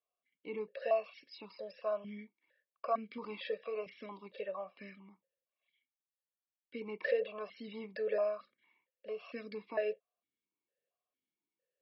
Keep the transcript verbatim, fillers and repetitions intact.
et le presse sur son sein nu, comme pour échauffer les cendres qu'il renferme. Pénétrés d'une aussi vive douleur, les sœurs de Phaéton